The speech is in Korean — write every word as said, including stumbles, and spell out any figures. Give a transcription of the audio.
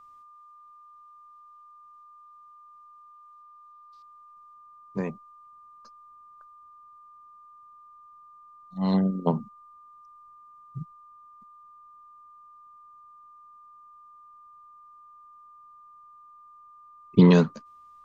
네. 음, 이 년.